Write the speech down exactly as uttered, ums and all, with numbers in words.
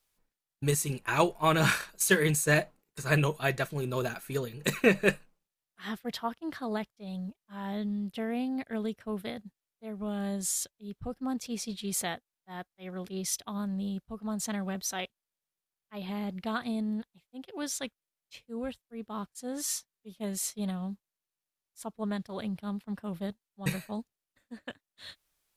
missing out on a certain set, because I know I definitely know that feeling. uh, if we're talking collecting, um, during early COVID, there was a Pokemon T C G set that they released on the Pokemon Center website. I had gotten, I think it was like two or three boxes because, you know, supplemental income from COVID. Wonderful.